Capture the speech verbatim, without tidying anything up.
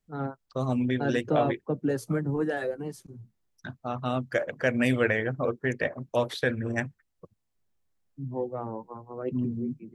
हाँ। तो हम भी अरे लाइक तो अभी। आपका प्लेसमेंट हो जाएगा ना इसमें। हाँ हाँ, कर, करना ही पड़ेगा और फिर ऑप्शन नहीं है। होगा होगा हाँ भाई, कीजिए हम्म। कीजिए।